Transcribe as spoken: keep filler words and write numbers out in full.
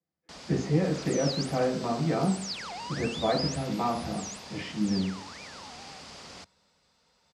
Bisher ist der erste Teil Maria und der zweite Teil Martha erschienen.